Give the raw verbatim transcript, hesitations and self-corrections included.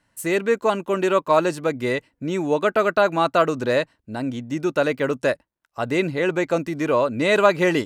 ಸೇರ್ಬೇಕು ಅನ್ಕೊಂಡಿರೋ college ಬಗ್ಗೆ ನೀವ್ ಒಗಟೊಗಟಾಗ್ ಮಾತಾಡುದ್ರೆ ನಂಗ್ ಇದ್ದಿದ್ದೂ ತಲೆ ಕೆಡುತ್ತೆ. ಅದೇನ್ ಹೇಳ್ಬೇಕಂತಿದೀರೋ ನೇರ್ವಾಗ್ ಹೇಳಿ.